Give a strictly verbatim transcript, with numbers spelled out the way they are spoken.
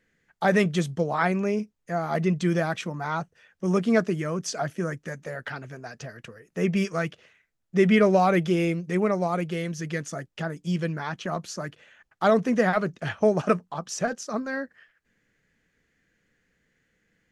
I think just blindly, uh, I didn't do the actual math, but looking at the Yotes, I feel like that they're kind of in that territory. They beat like, they beat a lot of game. They win a lot of games against like kind of even matchups. Like, I don't think they have a, a whole lot of upsets on there.